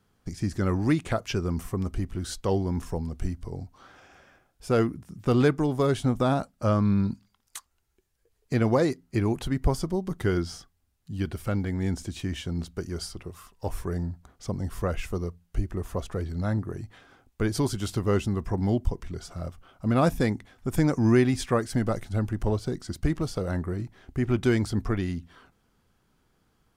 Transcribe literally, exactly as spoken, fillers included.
He's going to recapture them from the people who stole them from the people. So the liberal version of that, um, in a way, it ought to be possible because you're defending the institutions, but you're sort of offering something fresh for the people who are frustrated and angry. But it's also just a version of the problem all populists have. I mean, I think the thing that really strikes me about contemporary politics is people are so angry. People are doing some pretty